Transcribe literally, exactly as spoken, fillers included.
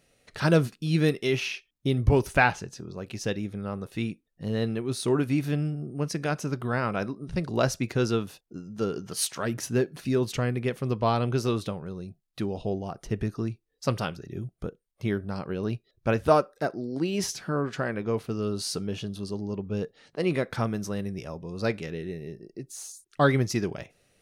kind of even-ish in both facets. It was, like you said, even on the feet. And then it was sort of even once it got to the ground. I think less because of the the strikes that Fields trying to get from the bottom, because those don't really do a whole lot typically. Sometimes they do, but here not really. But I thought at least her trying to go for those submissions was a little bit. Then you got Cummins landing the elbows. I get it. it it's arguments either way.